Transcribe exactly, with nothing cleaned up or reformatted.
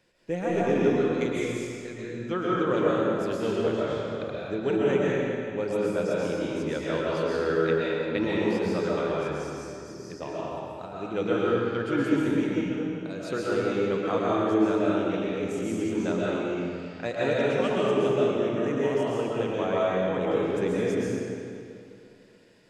They have it. It's they're they're right on. There's no question. The Winnipeg was the best team in C F L this year, and anyone who says otherwise is is awful. Uh, you know, their their teams need to beat. Uh, certainly, you know, Calgary was in that league, and A C was in that league. I, and I think Toronto was in that league. They lost Winnipeg by twenty games. They missed